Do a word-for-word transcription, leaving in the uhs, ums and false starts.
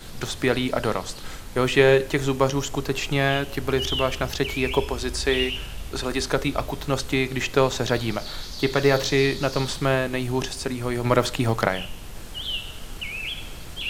dospělý a dorost. Jo, že těch zubařů skutečně ti byli třeba až na třetí jako pozici z hlediska té akutnosti, když to seřadíme. Ti pediatři, na tom jsme nejhůř z celého Jihomoravského kraje.